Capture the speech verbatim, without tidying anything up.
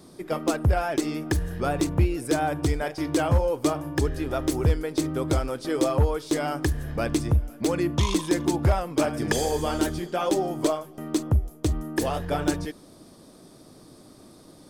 Kapatali balibiza tina chitaova kuti vakuleme nchitokano chewaosha bati mulibize kukamba bati mova na chitaova wakana chitaova